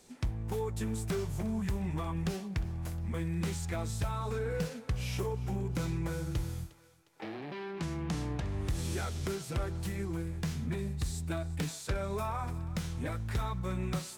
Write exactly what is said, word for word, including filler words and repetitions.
Потім з дивую маму, мені сказали, що буде мир. Як би зраділи міста і села, яка би нас